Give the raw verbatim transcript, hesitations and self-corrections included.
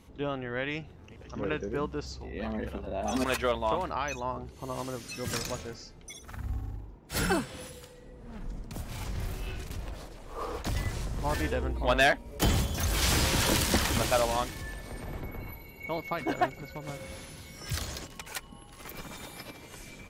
Dylan, you ready? I'm gonna Wait, build this. Yeah, I'm ready for that. I'm gonna draw long. Throw an eye long. Hold on, I'm gonna build it. Watch this. R B Devin. One there. Let that along. Don't fight, Devin. This one, man.